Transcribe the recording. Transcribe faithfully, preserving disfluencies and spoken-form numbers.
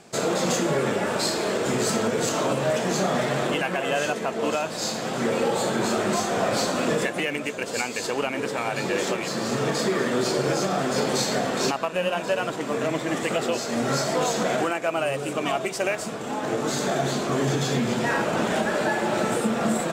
Y la calidad de las capturas sencillamente impresionante, seguramente será una lente de Sony. En la parte delantera nos encontramos en este caso una cámara de cinco megapíxeles.